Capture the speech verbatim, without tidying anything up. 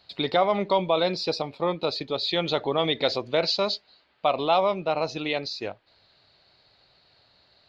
explicàvem com València s'enfronta a situacions econòmiques adverses, parlàvem de resiliència.